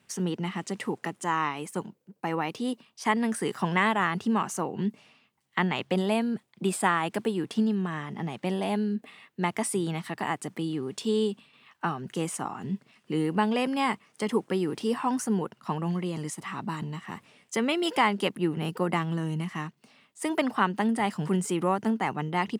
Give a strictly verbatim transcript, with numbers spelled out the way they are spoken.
สมิธนะคะจะถูกกระจายส่งไปไว้ที่ชั้นหนังสือของหน้าร้านที่เหมาะสมอันไหนเป็นเล่มดีไซน์ก็ไปอยู่ที่นิมมานอันไหนเป็นเล่มแมกกาซีนนะคะก็อาจจะไปอยู่ที่เกสรหรือบางเล่มเนี่ยจะถูกไปอยู่ที่ห้องสมุดของโรงเรียนหรือสถาบันนะคะจะไม่มีการเก็บอยู่ในโกดังเลยนะคะซึ่งเป็นความตั้งใจของคุณซีโร่ตั้งแต่วันแรกที่